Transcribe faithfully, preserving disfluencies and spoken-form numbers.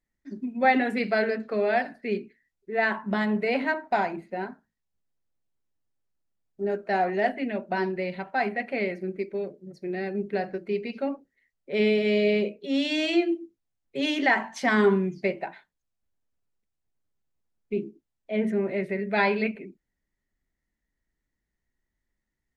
Bueno, sí, Pablo Escobar, sí. La bandeja paisa, no tabla, sino bandeja paisa, que es un tipo, es una- un plato típico. Eh, y, y la champeta, sí, eso es el baile que,